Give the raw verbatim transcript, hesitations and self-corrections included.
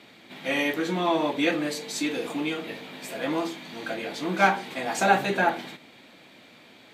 Eh, el próximo viernes siete de junio estaremos, nunca digas nunca, en la Sala Z.